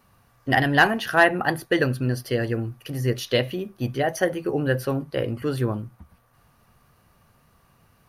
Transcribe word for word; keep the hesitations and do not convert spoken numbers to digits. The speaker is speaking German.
In einem langen Schreiben ans Bildungsministerium kritisiert Steffi die derzeitige Umsetzung der Inklusion.